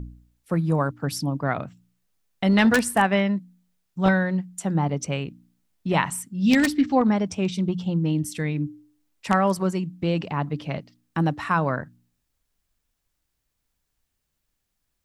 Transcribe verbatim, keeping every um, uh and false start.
for your personal growth. And number seven, learn to meditate. Yes, years before meditation became mainstream, Charles was a big advocate on the power